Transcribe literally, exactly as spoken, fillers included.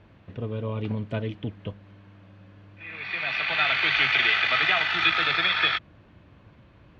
proverò a rimontare il tutto. Insieme a Saponara questo è il tridente, ma vediamo più dettagliatamente